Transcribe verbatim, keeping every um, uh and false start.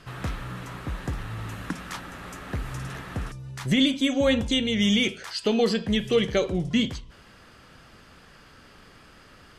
Великий воин теми велик, что может не только убить,